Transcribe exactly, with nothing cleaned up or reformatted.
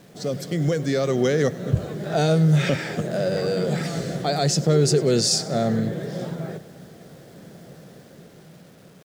Something went the other way? Or? um, uh, I, I suppose it was... Um,